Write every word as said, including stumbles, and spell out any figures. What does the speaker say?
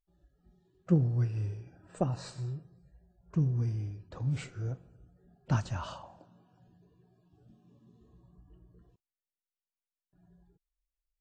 诸位法师、诸位同学，大家好。